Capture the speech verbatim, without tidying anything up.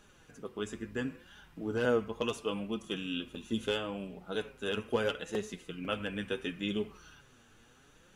هتبقى كويسه جدا. وده خلاص بقى موجود في ال- في الفيفا، وحاجات ريكواير اساسي في المبنى ان انت تديله